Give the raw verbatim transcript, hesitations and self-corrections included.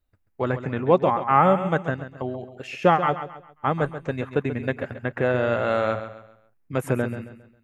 ولكن الوضع عامة أو الشعب عامة يقتضي منك أنك آه، مثلا